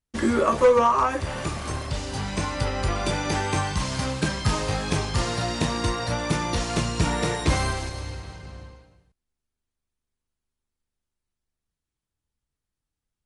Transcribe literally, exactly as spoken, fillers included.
You have arrived.